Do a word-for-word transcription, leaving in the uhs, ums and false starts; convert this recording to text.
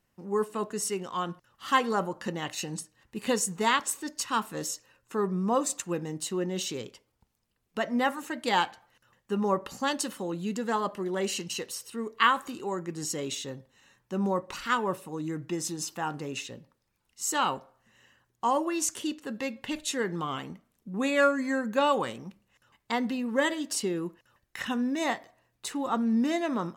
we're focusing on high-level connections because that's the toughest for most women to initiate. But never forget, the more plentiful you develop relationships throughout the organization, the more powerful your business foundation. So, always keep the big picture in mind, where you're going, and be ready to commit to a minimum